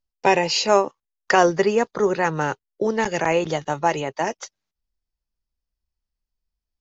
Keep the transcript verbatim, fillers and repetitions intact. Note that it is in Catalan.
Per això, caldria programar una graella de varietats